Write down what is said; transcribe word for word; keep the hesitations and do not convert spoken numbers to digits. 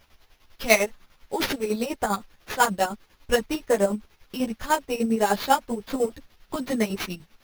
ਖੈਰ ਉਸ ਵੇਲੇ ਤਾਂ ਸਾਡਾ ਪ੍ਰਤੀਕਰਮ ਈਰਖਾ ਤੇ ਨਿਰਾਸ਼ਾ ਤੋਂ ਛੂਟ ਕੁਝ ਨਹੀਂ ਸੀ।